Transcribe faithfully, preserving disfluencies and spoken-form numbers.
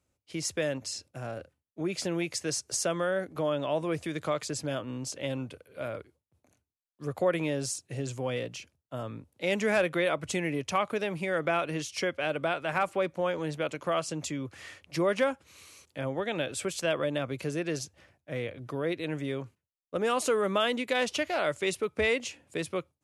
he spent uh, weeks and weeks this summer going all the way through the Caucasus Mountains and uh, recording his, his voyage. Um, Andrew had a great opportunity to talk with him here about his trip at about the halfway point when he's about to cross into Georgia. And we're going to switch to that right now because it is a great interview. Let me also remind you guys, check out our Facebook page, Facebook